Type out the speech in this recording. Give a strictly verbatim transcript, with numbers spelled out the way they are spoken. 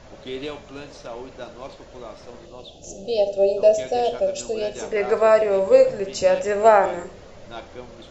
porque ele é o plano de saúde da nossa população, do nosso povo. Сбер, твой недостаток, что я тебе говорю, выключи от дивана.